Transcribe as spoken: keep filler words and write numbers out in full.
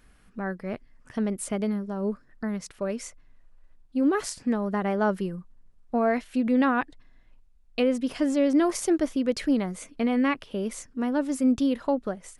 Margaret, Clement said in a low, earnest voice. You must know that I love you, or if you do not, it is because there is no sympathy between us, and in that case, my love is indeed hopeless.